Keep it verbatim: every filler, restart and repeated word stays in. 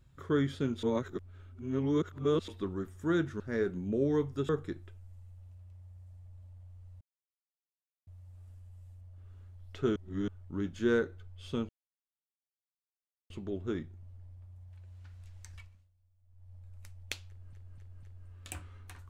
Creasing like a look bus, the refrigerator had more of the circuit. Two, reject sensible heat.